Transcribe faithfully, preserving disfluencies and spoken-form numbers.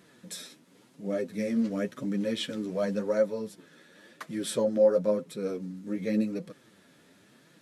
Wide game, wide combinations, wide arrivals. You saw more about um, regaining the